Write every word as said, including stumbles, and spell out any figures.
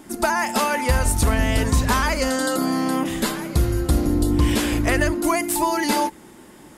By all your strength I am, and I'm grateful you